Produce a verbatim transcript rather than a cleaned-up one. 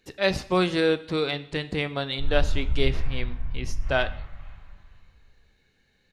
Exposure to entertainment industry gave him his start.